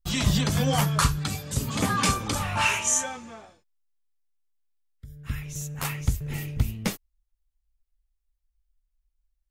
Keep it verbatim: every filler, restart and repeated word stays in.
Ice. Ice, ice, baby.